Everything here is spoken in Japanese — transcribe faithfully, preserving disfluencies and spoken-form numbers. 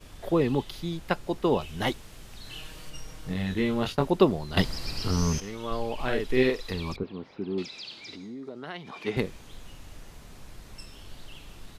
声も聞いたことはない。えー、電話したこともない。うん、電話をあえて、えー、私もする理由がないので、